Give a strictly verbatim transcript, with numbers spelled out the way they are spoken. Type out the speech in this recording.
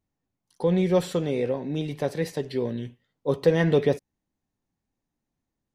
Con il rossonero milita tre stagioni, ottenendo piazzamenti